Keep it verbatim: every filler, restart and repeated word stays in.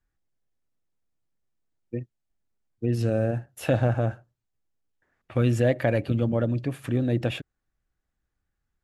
Pois é. Pois é, cara, aqui onde eu moro é muito frio, né? E tá